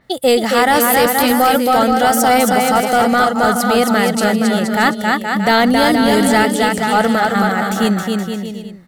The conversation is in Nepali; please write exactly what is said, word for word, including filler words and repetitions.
एघार सेप्टेम्बर पन्ध्र सय बहत्तरमा अजमेरमा जन्मिएका दानियल मिर्जाकी धर्म आमा थिइन्।